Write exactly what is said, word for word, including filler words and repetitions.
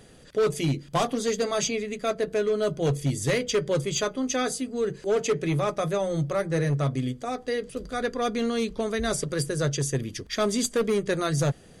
Pot fi patruzeci de mașini ridicate pe lună, pot fi zece, pot fi și atunci, asigur, orice privat avea un prag de rentabilitate sub care probabil nu îi convenea să presteze acest serviciu. Și am zis, trebuie internalizat.